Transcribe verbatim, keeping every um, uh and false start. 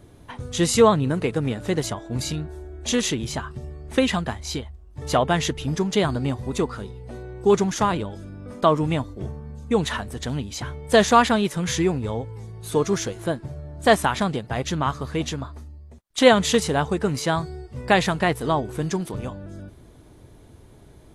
只希望你能给个免费的小红心，支持一下，非常感谢。搅拌是瓶中这样的面糊就可以。锅中刷油，倒入面糊，用铲子整理一下，再刷上一层食用油，锁住水分，再撒上点白芝麻和黑芝麻，这样吃起来会更香。盖上盖子烙五分钟左右。